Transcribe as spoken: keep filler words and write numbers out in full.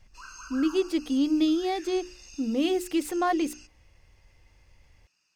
मिगी जकीन नेईं ऐ जे में इसगी सम्हाली सकनां।